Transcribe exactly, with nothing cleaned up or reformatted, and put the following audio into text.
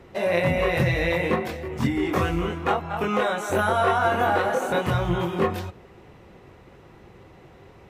जीवन अपना सारा सनम